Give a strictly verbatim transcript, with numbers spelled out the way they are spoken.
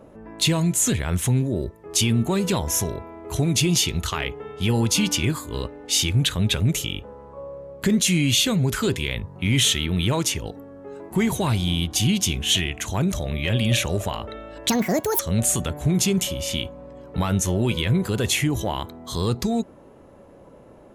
将自然风物、景观要素、空间形态有机结合，形成整体。根据项目特点与使用要求，规划以集景式传统园林手法，整合多层次的空间体系，满足严格的区划和多